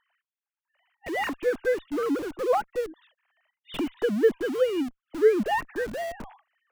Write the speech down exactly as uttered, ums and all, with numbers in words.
After first moment of reluctance, she submissively threw back her veil.